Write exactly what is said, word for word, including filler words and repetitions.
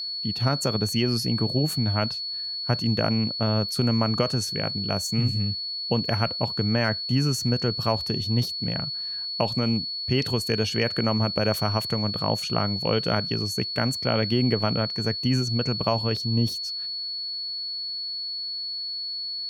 Die Tatsache, dass Jesus ihn gerufen hat, hat ihn dann äh, zu einem Mann Gottes werden lassen. Mhm. Und er hat auch gemerkt, dieses Mittel brauchte ich nicht mehr. Auch einen Petrus, der das Schwert genommen hat bei der Verhaftung und draufschlagen wollte, hat Jesus sich ganz klar dagegen gewandt und hat gesagt, dieses Mittel brauche ich nicht.